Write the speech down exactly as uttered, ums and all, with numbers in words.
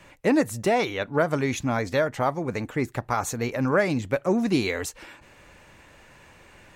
In its day, it revolutionised air travel with increased capacity and range, but over the years,